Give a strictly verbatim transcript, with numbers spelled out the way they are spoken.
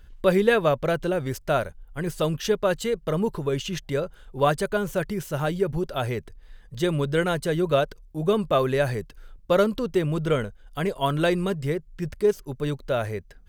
पहिल्या वापरातला विस्तार आणि संक्षेपाचे प्रमुख वैशिष्ट्य वाचकांसाठी सहाय्यभूत आहेत, जे मुद्रणाच्या युगात उगम पावले आहेत, परंतु ते मुद्रण आणि ऑनलाईनमध्ये तितकेच उपयुक्त आहेत.